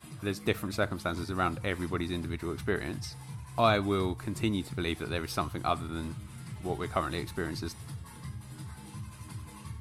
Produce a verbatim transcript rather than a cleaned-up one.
there's different circumstances around everybody's individual experience, I will continue to believe that there is something other than what we're currently experiencing.